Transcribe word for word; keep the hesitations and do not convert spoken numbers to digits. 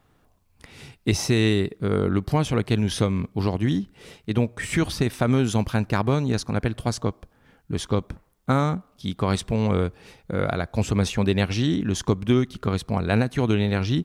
Et c'est euh, le point sur lequel nous sommes aujourd'hui. Et donc, sur ces fameuses empreintes carbone, il y a ce qu'on appelle trois scopes. Le scope un qui correspond euh, euh, à la consommation d'énergie, le scope deux qui correspond à la nature de l'énergie